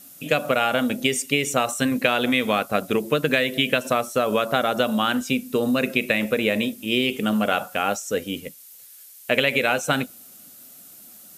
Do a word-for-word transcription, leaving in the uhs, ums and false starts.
का प्रारंभ किसके शासन काल में हुआ था? ध्रुपद गायकी का शासन हुआ था राजा मानसिंह तोमर के टाइम पर, यानी एक नंबर आपका सही है। अगला कि राजस्थान